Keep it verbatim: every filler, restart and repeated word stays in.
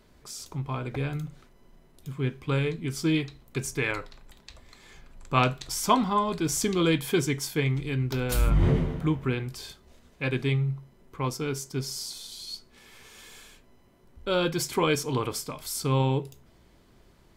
compile again. If we hit play, you see it's there. But somehow the simulate physics thing in the blueprint editing process this uh, destroys a lot of stuff. So